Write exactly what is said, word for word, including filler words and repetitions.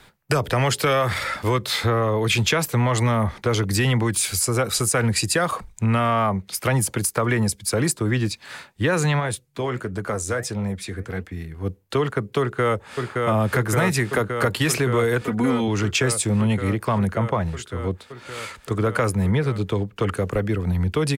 Да, потому что вот э, очень часто можно даже где-нибудь в, со- в социальных сетях на странице представления специалиста увидеть: я занимаюсь только доказательной психотерапией. Вот только, только, только а, как только, знаете, только, как, как если только, бы это было только, уже частью ну, некой рекламной только, кампании, только, что вот только, только доказанные методы, то, только апробированные методики.